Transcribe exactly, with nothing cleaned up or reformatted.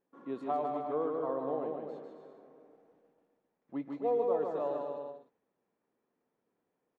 is how we gird our loins. We clothe ourselves